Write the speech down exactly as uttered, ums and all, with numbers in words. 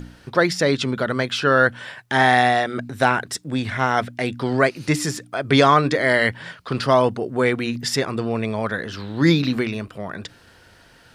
Great stage, and we've got to make sure um, that we have a great, this is beyond our control, but where we sit on the warning order is really, really important.